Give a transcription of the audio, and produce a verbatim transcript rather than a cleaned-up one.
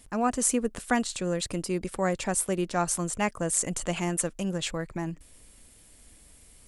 I want to see what the French jewelers can do before I trust Lady Jocelyn's necklace into the hands of English workmen.